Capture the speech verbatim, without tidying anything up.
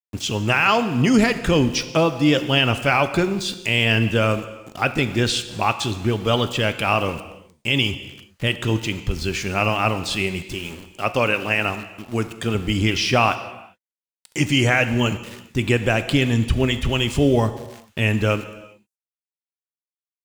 And so now, new head coach of the Atlanta Falcons, and uh, I think this boxes Bill Belichick out of any head coaching position. I don't I don't see any team. I thought Atlanta was going to be his shot if he had one to get back in in twenty twenty-four. And uh,